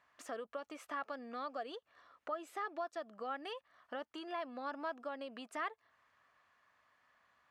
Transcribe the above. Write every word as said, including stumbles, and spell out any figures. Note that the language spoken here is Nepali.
हरू प्रतिस्थापन नगरी पैसा बचत गर्ने र तिनलाई मर्मत गर्ने विचार